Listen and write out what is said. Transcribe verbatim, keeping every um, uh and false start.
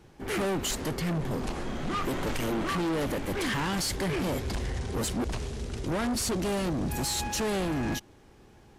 approached the temple, it became clear that the task ahead was once again the strange